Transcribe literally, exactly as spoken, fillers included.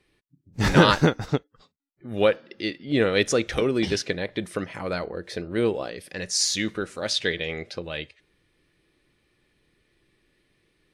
not what it, you know, it's like totally disconnected from how that works in real life. And it's super frustrating to like